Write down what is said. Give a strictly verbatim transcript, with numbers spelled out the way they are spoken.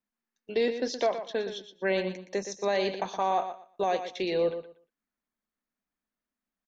Luther's doctor's ring displayed a heart-like shield.